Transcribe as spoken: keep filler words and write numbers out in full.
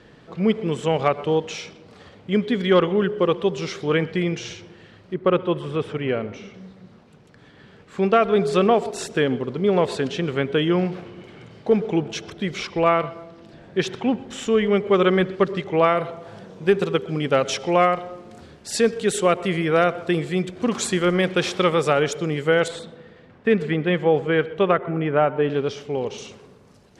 que muito nos honra a todos e um motivo de orgulho para todos os florentinos e para todos os açorianos. Fundado em dezanove de setembro de mil novecentos e noventa e um, como clube desportivo escolar, este clube possui um enquadramento particular dentro da comunidade escolar, sendo que a sua atividade tem vindo progressivamente a extravasar este universo, tendo vindo a envolver toda a comunidade da Ilha das Flores.